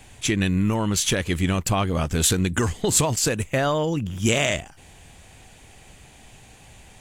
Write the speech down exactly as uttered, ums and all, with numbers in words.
an enormous check if you don't talk about this. And the girls all said, hell yeah.